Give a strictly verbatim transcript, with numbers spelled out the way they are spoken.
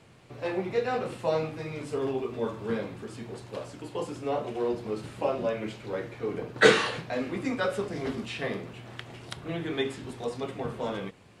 And when you get down to fun, things are a little bit more grim for C plus plus. C plus plus is not the world's most fun language to write code in. And we think that's something we can change. We can make C plus plus much more fun and